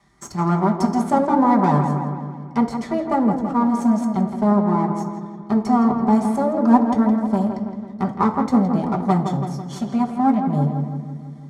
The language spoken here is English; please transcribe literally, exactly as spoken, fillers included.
Still, I want to dissemble my wrath, and to treat them with promises and fair words, until, by some good turn of fate, an opportunity of vengeance should be afforded me.